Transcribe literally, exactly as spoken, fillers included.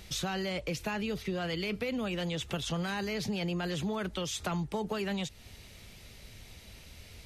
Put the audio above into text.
Al estadio Ciudad de Lepe no hay daños personales ni animales muertos, tampoco hay daños